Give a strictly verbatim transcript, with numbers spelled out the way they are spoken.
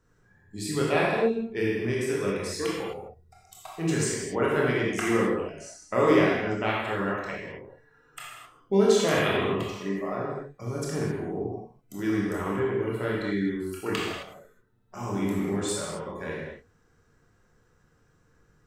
You see what that did? It makes it like a circle. Interesting. What if I make it zero legs? Oh yeah, it goes back to a rectangle. Well, let's try it out. twenty-five. Oh, that's kind of cool. Really rounded. What if I do forty-five? Oh, even more so. Okay.